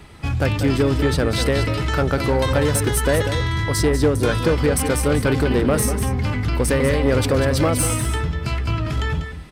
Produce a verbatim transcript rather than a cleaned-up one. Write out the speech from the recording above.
卓球上級者の視点、感覚を分かりやすく伝え、教え上手な人を増やす活動に取り組んでいます。ご声援よろしくお願いします。